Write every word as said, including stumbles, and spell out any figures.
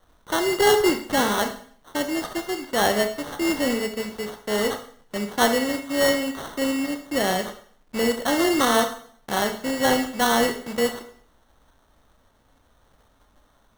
From the start, Headmaster was assisting them with his sisters, and suddenly hearing in his class, made a remark as he went by this